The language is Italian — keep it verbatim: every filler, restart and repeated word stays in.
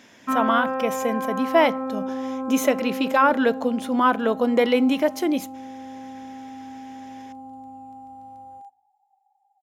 senza macchie e senza difetto, di sacrificarlo e consumarlo con delle indicazioni